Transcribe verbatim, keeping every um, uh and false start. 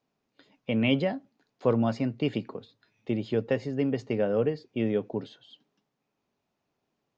En ella, formó a científicos, dirigió tesis de investigadores y dio cursos.